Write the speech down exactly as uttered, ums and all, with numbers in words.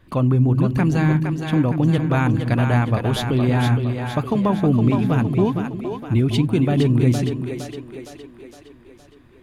Còn mười một nước tham gia, trong đó có Nhật Bản, Canada và Australia, và không bao gồm Mỹ và Hàn Quốc, nếu chính quyền Biden gây dịch.